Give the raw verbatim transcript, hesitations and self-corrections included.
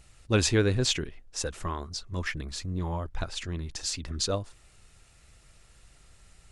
"Let us hear the history," said Franz, motioning Signor Pastrini to seat himself.